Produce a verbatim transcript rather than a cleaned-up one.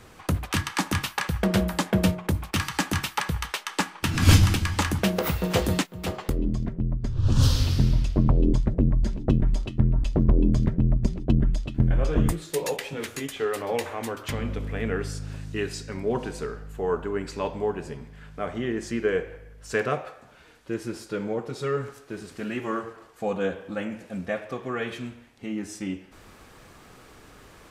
Another useful optional feature on all hammer jointer planers is a mortiser for doing slot mortising. Now here you see the setup. This is the mortiser, this is the lever for the length and depth operation. Here you see